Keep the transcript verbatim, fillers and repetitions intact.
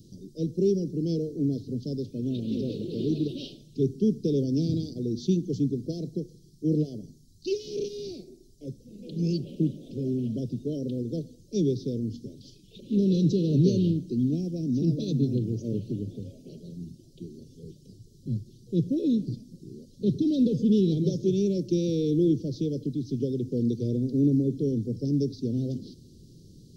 El primo, il primero, una stronzata spagnola terribile, che tutte le mañane alle cinque, cinque e quarto urlava «Tierra!» e tutto il batticuore, e invece era un scherzo. Non c'era niente, nada, nada. Simpatico questo. E poi, e come andò a finire? Andò a finire che lui faceva tutti questi giochi di fondo, che erano uno molto importante che si chiamava